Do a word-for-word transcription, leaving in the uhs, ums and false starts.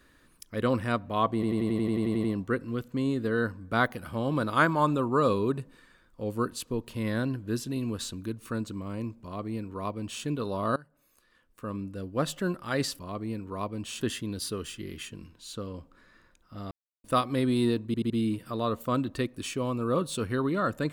I don't have Bobby and Britton with me. They're back at home, and I'm on the road over at Spokane, visiting with some good friends of mine, Bobby and Robin Schindler from the Western Ice Bobby and Robin Fishing Association. So uh, thought maybe it'd be a lot of fun to take the show on the road, so here we are. Thanks